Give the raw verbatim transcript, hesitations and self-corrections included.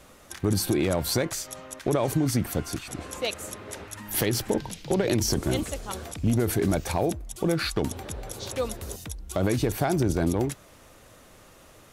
Würdest du eher auf Sex oder auf Musik verzichten? Sex. Facebook oder Instagram? Instagram. Lieber für immer taub oder stumm? Stumm. Bei welcher Fernsehsendung